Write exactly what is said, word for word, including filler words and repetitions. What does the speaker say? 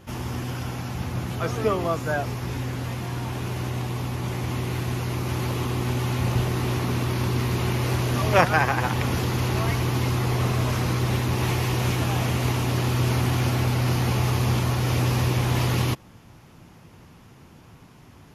I still love that.